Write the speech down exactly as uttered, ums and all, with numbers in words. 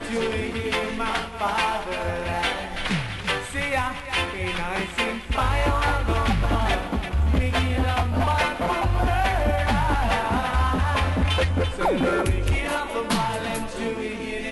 You hear my fatherland. See ya in ice in fire alone. Making a man for murder. So the wicked of the violence you hear.